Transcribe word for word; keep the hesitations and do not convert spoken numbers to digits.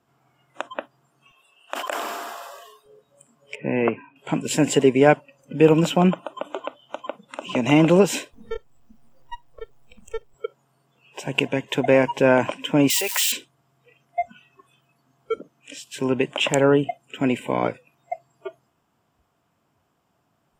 Okay, pump the sensitivity up a bit on this one. You can handle it. Take it back to about uh, twenty-six. Still a bit chattery. twenty-five.